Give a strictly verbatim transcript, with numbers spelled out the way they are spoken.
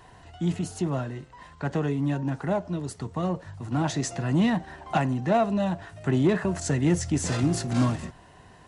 и фестивалей, который неоднократно выступал в нашей стране, а недавно приехал в Советский Союз вновь.